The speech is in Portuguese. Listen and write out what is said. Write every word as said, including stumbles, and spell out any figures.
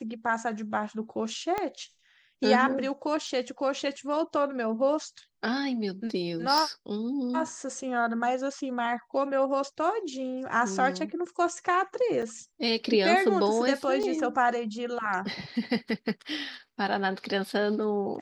consegui passar debaixo do colchete e uhum. abri o colchete. O colchete voltou no meu rosto. Ai, meu Deus. Nossa, uhum. Nossa senhora, mas assim, marcou meu rosto todinho. A uhum. sorte é que não ficou cicatriz. É, criança bom se depois é disso eu parei de ir lá. Paraná de criança não,